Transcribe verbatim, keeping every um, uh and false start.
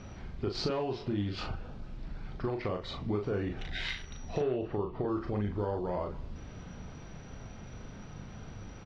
that sells these drill chucks with a hole for a quarter twenty draw rod.